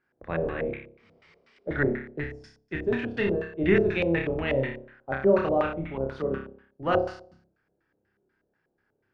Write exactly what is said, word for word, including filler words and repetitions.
But like, agreed. It's it's interesting that it is a game with a win. I feel like a lot of people have sort of less